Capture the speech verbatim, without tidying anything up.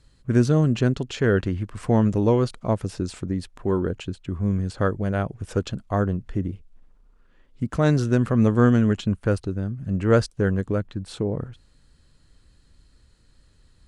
With his own gentle charity he performed the lowest offices for these poor wretches to whom his heart went out with such an ardent pity. He cleansed them from the vermin which infested them, and dressed their neglected sores.